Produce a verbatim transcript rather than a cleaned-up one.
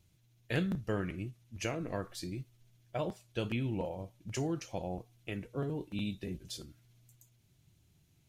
M. Birney, John Arksey, Alf W. Law, George Hall, and Earl E. Davidson.